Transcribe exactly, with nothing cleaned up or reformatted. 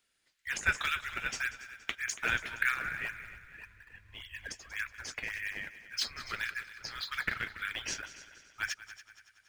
Esta escuela primera sed está enfocada en, en, en, en estudiantes, que es una manera, es una escuela que regulariza